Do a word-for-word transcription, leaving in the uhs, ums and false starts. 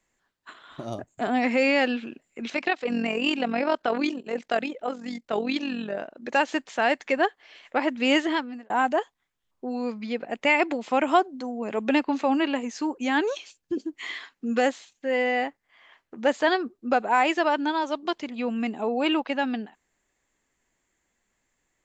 آه. آه، هي ال الفكرة في إن إيه، لمّا يبقى طويل الطريق قصدي طويل بتاع ست ساعات كده، الواحد بيزهق من القعدة، وبيبقى تعب وفرهد، وربنا يكون في عون اللي هيسوق يعني. بس بس أنا بابقى عايزة بقى إن أنا أضبّط اليوم من أوله كده، من